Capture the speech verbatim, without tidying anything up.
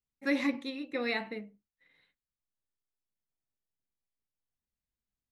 Estoy aquí, ¿qué voy a hacer?